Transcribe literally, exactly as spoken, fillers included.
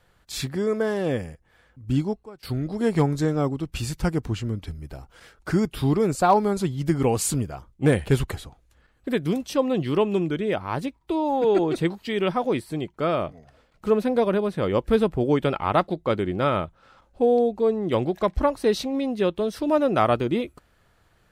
지금의 미국과 중국의 경쟁하고도 비슷하게 보시면 됩니다. 그 둘은 싸우면서 이득을 얻습니다. 네. 계속해서. 근데 눈치 없는 유럽 놈들이 아직도 제국주의를 하고 있으니까 그럼 생각을 해보세요. 옆에서 보고 있던 아랍 국가들이나 혹은 영국과 프랑스의 식민지였던 수많은 나라들이